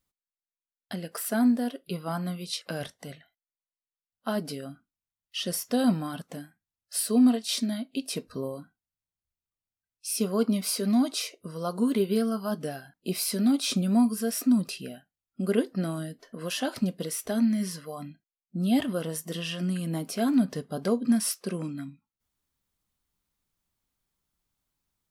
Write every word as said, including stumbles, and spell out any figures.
Александр Иванович Эртель. Адио. шестое марта. Сумрачно и тепло. Сегодня всю ночь в лагу ревела вода, и всю ночь не мог заснуть я. Грудь ноет, в ушах непрестанный звон. Нервы раздражены и натянуты, подобно струнам.